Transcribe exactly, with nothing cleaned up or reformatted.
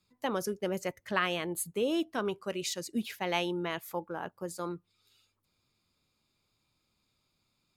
az úgynevezett Clients Day-t, amikor is az ügyfeleimmel foglalkozom.